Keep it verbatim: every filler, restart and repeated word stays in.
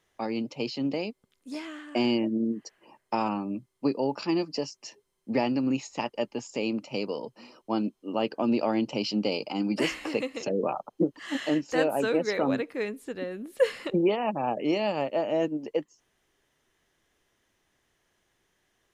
orientation day. Yeah. And um, we all kind of just randomly sat at the same table one like on the orientation day, and we just clicked so well. And so That's I so guess great. From, what a coincidence. yeah, yeah. And it's